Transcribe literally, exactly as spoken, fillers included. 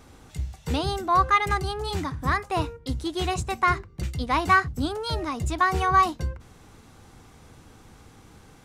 メインボーカルのニンニンが不安定、息切れしてた。意外だ、ニンニンが一番弱い。